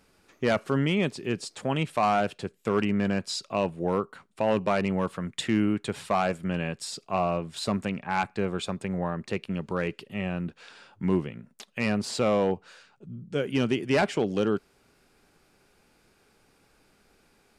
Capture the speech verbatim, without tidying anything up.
Yeah, for me, it's it's twenty-five to thirty minutes of work, followed by anywhere from two to five minutes of something active or something where I'm taking a break and moving. And so, the you know the the actual literature